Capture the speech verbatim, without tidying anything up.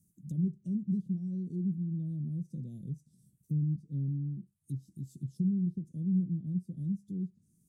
damit endlich mal irgendwie ein neuer Meister da ist. Und ähm, ich, ich, ich schummel mich jetzt auch nicht mit einem eins zu eins durch.